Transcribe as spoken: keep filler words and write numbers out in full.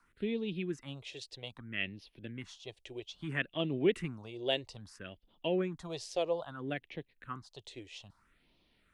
Clearly he was anxious to make amends for the mischief to which he had unwittingly lent himself, owing to his subtle and electric constitution.